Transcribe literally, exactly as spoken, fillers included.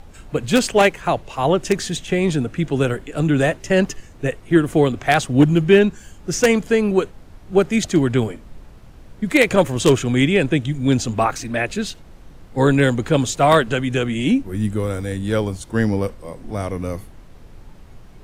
But just like how politics has changed and the people that are under that tent that heretofore in the past wouldn't have been, the same thing with what these two are doing. You can't come from social media and think you can win some boxing matches or in there and become a star at W W E. Well, you go down there and yell and scream loud enough.